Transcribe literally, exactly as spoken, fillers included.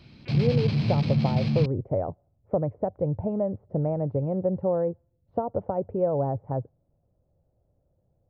You need Shopify for retail. From accepting payments to managing inventory, Shopify P O S has